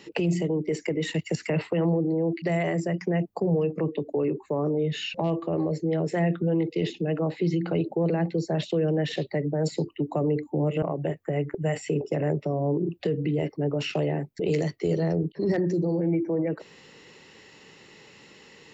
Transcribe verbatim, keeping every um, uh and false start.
kényszerintézkedésekhez kell folyamodniuk, de ezeknek komoly protokolljuk van, és alkalmazni az elkülönítést meg a fizikai korlátozást olyan esetekben szoktuk, amikor a beteg veszélyt jelent a többiek meg a saját életére. Nem tudom, hogy mit mondjak.